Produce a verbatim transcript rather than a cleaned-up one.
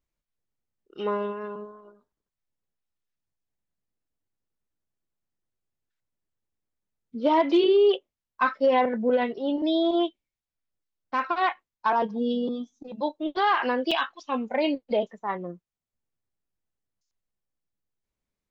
Ma jadi akhir bulan ini kakak lagi sibuk nggak? Nanti aku samperin deh ke sana.